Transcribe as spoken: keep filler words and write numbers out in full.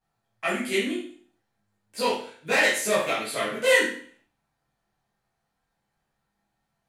Are you kidding me? So that itself got me started. But then